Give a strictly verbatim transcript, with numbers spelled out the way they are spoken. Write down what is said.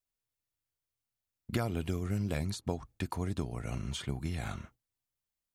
Gallerdörren längst bort i korridoren slog igen.